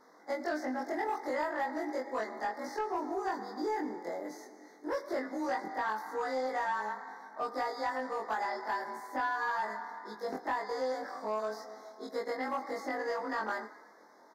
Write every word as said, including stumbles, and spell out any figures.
Entonces nos tenemos que dar realmente cuenta que somos Budas vivientes. No es que el Buda está afuera o que hay algo para alcanzar y que está lejos y que tenemos que ser de una manera.